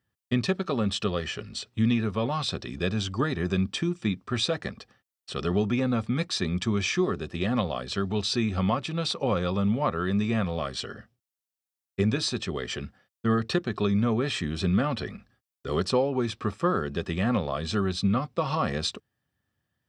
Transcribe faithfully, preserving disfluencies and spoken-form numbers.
In typical installations, you need a velocity that is greater than two feet per second, so there will be enough mixing to assure that the analyzer will see homogeneous oil and water in the analyzer. In this situation, there are typically no issues in mounting, though it's always preferred that the analyzer is not the highest